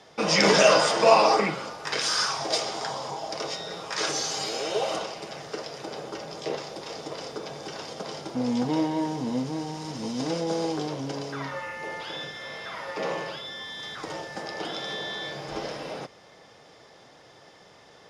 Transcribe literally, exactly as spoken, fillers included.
You hellspawn!